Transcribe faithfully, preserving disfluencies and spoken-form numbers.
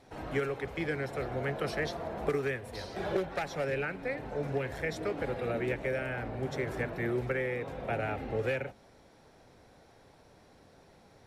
Yo lo que pido en estos momentos es prudencia. Un paso adelante, un buen gesto, pero todavía queda mucha incertidumbre para poder